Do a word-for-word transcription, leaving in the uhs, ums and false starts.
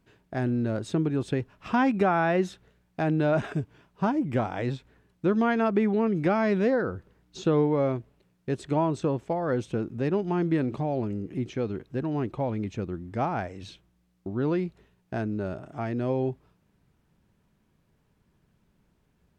and uh, somebody will say, "Hi, guys," and uh, "Hi, guys." There might not be one guy there. So uh, it's gone so far as to they don't mind being calling each other. They don't mind calling each other guys, really. And uh, I know